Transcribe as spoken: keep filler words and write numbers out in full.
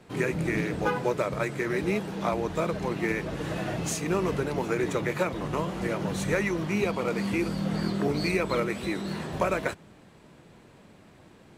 Y hay que votar, hay que venir a votar porque si no, no tenemos derecho a quejarnos, ¿no? Digamos, si hay un día para elegir, un día para elegir, para castigar.